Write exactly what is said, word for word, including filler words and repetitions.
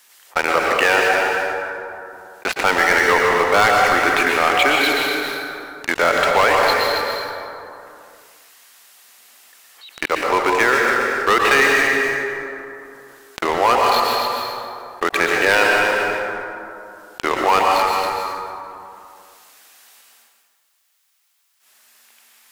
Line it up again. This time you're going to go from the back through the two notches. Do that twice. Speed up a little bit here. Rotate. Do it once. Rotate again. Do it once.